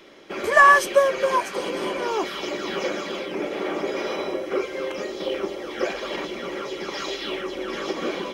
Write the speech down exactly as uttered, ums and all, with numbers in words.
Blast them, blast them off!